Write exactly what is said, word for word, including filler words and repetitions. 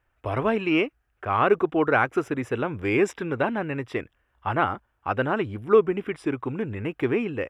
பரவாயில்லையே, காருக்கு போடுற ஆக்சஸரீஸ் எல்லாம் வேஸ்ட்னு தான் நான் நினைச்சேன். ஆனா அதனால இவ்ளோ பெனிஃபிட்ஸ் இருக்கும்னு நினைக்கவே இல்ல.